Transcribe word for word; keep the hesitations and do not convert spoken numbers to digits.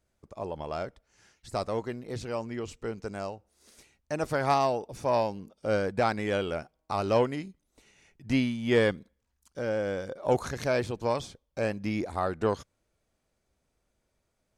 het allemaal uit. Staat ook in israel nieuws punt n l. En een verhaal van uh, Danielle Aloni, die uh, uh, ook gegijzeld was en die haar door